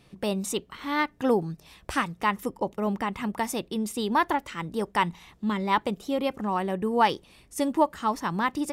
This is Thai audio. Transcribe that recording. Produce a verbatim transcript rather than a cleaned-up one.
เป็นสิบห้ากลุ่มผ่านการฝึกอบรมการทำเกษตรอินทรีย์มาตรฐานเดียวกันมาแล้วเป็นที่เรียบร้อยแล้วด้วยซึ่งพวกเขาสามารถที่จะ